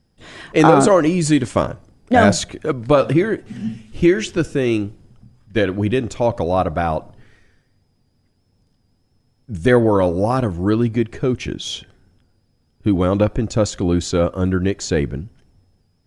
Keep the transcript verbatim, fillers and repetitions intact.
And those uh, aren't easy to find. No. Ask, but here, here's the thing that we didn't talk a lot about. There were a lot of really good coaches who wound up in Tuscaloosa under Nick Saban